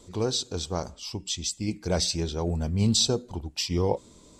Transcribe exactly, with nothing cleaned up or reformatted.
Durant segles es va subsistir gràcies a una minsa producció.